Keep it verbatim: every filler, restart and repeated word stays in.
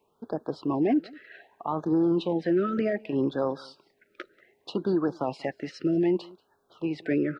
at this moment, all the angels and all the archangels to be with us at this moment. Please bring your